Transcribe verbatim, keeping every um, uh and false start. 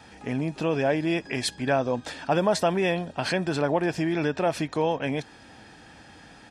el nitro de aire expirado. Además, también agentes de la Guardia Civil de Tráfico en